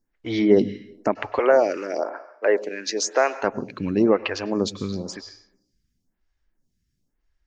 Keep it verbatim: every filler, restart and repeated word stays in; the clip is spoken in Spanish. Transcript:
Y eh, tampoco la, la, la diferencia es tanta, porque como le digo, aquí hacemos las cosas así.